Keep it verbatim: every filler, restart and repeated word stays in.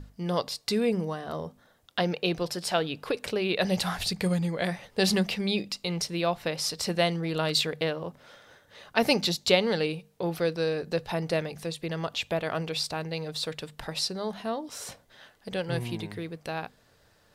not doing well, I'm able to tell you quickly and I don't have to go anywhere. There's no commute into the office to then realise you're ill. I think just generally over the, the pandemic, there's been a much better understanding of sort of personal health. I don't know mm. if you'd agree with that.